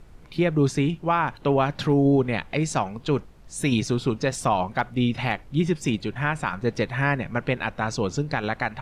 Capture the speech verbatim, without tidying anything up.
เทียบดูซิว่าตัว True เนี่ยไอ้ สองจุดสี่ศูนย์ศูนย์เจ็ดสอง กับ ดี แท็ก ยี่สิบสี่จุดห้าสามเจ็ดเจ็ดห้า เนี่ยมันเป็นอัตราส่วนซึ่งกันและกัน